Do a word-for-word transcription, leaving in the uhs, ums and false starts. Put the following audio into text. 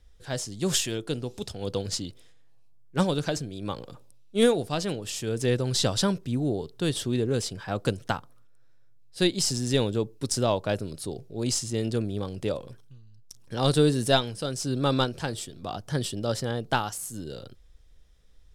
开始又学了更多不同的东西，然后我就开始迷茫了，因为我发现我学的这些东西好像比我对厨艺的热情还要更大，所以一时之间我就不知道我该怎么做，我一时之间就迷茫掉了。嗯，然后就一直这样算是慢慢探寻吧，探寻到现在大四了。